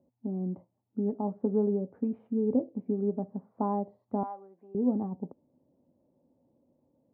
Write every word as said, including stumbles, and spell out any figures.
And we would also really appreciate it if you leave us a five-star review on Apple.